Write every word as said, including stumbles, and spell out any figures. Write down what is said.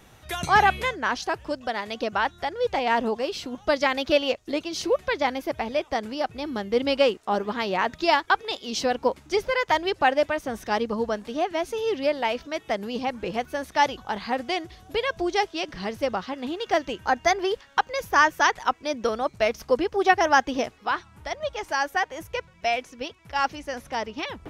और अपना नाश्ता खुद बनाने के बाद तन्वी तैयार हो गई शूट पर जाने के लिए। लेकिन शूट पर जाने से पहले तन्वी अपने मंदिर में गई और वहाँ याद किया अपने ईश्वर को। जिस तरह तन्वी पर्दे पर संस्कारी बहू बनती है, वैसे ही रियल लाइफ में तन्वी है बेहद संस्कारी और हर दिन बिना पूजा किए घर से बाहर नहीं निकलती। और तन्वी अपने साथ साथ अपने दोनों पेट्स को भी पूजा करवाती है। वाह, तन्वी के साथ साथ इसके पेट्स भी काफी संस्कारी हैं।